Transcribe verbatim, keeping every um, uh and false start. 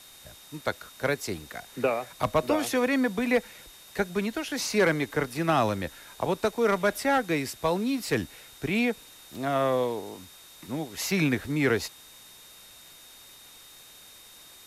Ну так, коротенько. Да. А потом да. все время были как бы не то что серыми кардиналами, а вот такой работяга, исполнитель при э, ну, сильных мира